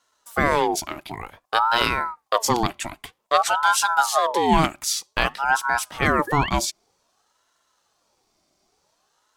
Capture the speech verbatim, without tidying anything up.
Feels accurate. And there, it's electric. Introducing the Z D X, Acura's most powerful S U V.